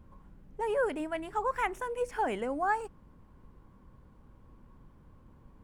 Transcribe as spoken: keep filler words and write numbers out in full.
แล้วอยู่ดีวันนี้เขาก็แคนเซิลที่เฉยเลยเว้ย